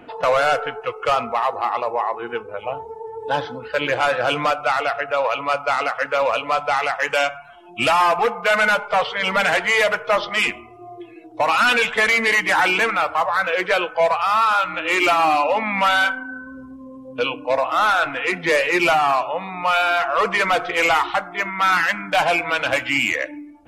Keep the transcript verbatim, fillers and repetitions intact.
محتويات الدكان بعضها على بعض يذبها، لا لازم نخلي هاي هالمادة على حدة وهالمادة على حدة وهالمادة على حدة. لا بد من التصنيف، المنهجية بالتصنيف. القرآن الكريم يريد يعلمنا. طبعا اجى القرآن الى امة، القرآن اجى الى امة عدمت الى حد ما عندها المنهجية.